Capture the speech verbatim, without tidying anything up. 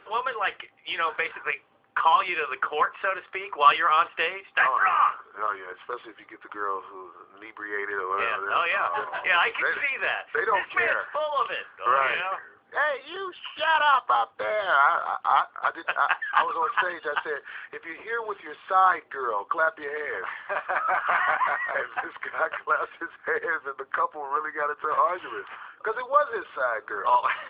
woman, like, you know, basically call you to the court, so to speak, while you're on stage? That's oh, wrong. Oh, yeah, especially if you get the girl who's inebriated or whatever. Yeah. Oh, yeah. Uh, yeah, I can they, see that. They don't this care. Man's full of it. Oh, right. You know? Hey, you shut up up there. I I I, did, I I was on stage. I said, if you're here with your side girl, clap your hands. And this guy clapped his hands, and the couple really got into an argument because it was his side girl. Oh.